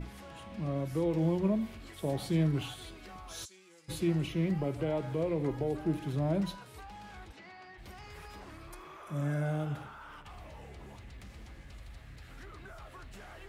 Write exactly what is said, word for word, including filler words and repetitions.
uh, billet aluminum. It's all C N C machined by Bad Bud over Bulletproof Designs. And